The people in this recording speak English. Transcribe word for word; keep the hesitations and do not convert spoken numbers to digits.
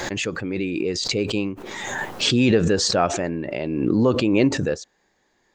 Presidential Committee is taking heed of this stuff and, and looking into this.